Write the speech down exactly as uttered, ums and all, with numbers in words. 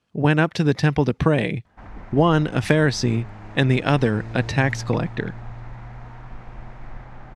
went up to the temple to pray, one a Pharisee and the other a tax collector.